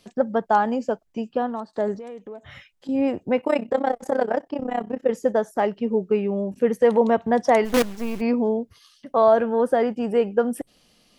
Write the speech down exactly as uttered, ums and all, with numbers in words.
मतलब बता नहीं सकती क्या नॉस्टैल्जिया हिट हुआ है कि मेरे को एकदम ऐसा लगा कि मैं अभी फिर से दस साल की हो गई हूँ, फिर से वो मैं अपना चाइल्डहुड जी रही हूँ। और वो सारी चीजें एकदम से